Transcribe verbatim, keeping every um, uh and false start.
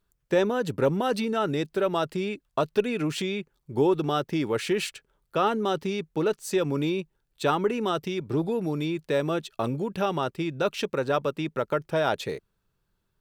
તેમજ બ્રહ્માજીના નેત્રમાંથી અત્રિ ઋષિ, ગોદમાંથી વશિષ્ઠ, કાનમાંથી પુલત્સ્ય મુનિ, ચામડીમાંથી ભૃગુ મુનિ તેમજ અંગુઠામાંથી દક્ષ પ્રજાપતિ પ્રકટ થયા છે.